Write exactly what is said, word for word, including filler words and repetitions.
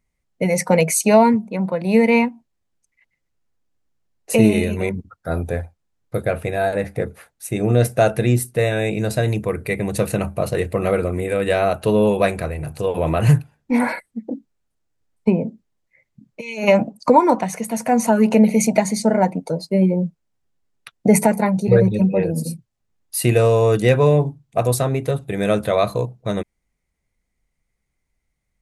de desconexión, tiempo libre. Sí, es muy Eh, importante, porque al final es que pf, si uno está triste y no sabe ni por qué, que muchas veces nos pasa y es por no haber dormido, ya todo va en cadena, todo va mal. sí. Eh, ¿cómo notas que estás cansado y que necesitas esos ratitos de, de estar tranquilo y de tiempo libre? Pues si lo llevo a dos ámbitos, primero al trabajo, cuando